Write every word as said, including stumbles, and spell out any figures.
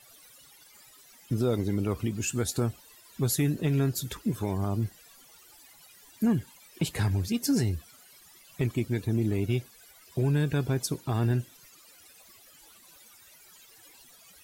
Sagen Sie mir doch, liebe Schwester, was Sie in England zu tun vorhaben. Nun, ich kam, um Sie zu sehen, entgegnete Milady, ohne dabei zu ahnen,